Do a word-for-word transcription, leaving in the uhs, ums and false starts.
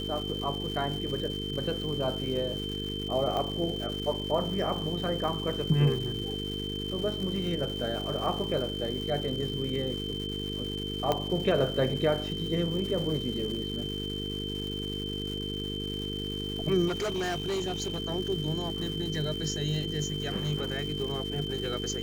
आपको आपको टाइम की बचत बचत हो जाती है और आपको और भी आप बहुत सारे काम कर सकते हो। तो बस मुझे यही लगता है। और आपको क्या लगता है कि क्या चेंजेस हुई है? आपको क्या लगता है कि क्या अच्छी चीज़ें हुई, क्या बुरी चीज़ें हुई इसमें? मतलब मैं अपने हिसाब से बताऊं तो दोनों अपनी अपनी जगह पे सही है, जैसे कि आपने बताया कि दोनों अपने अपनी जगह पे सही